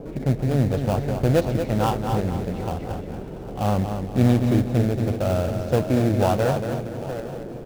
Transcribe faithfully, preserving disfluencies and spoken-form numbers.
to continue the dishwasher. For this, you cannot clean the dishwasher. Um, you need to clean this with uh, soapy water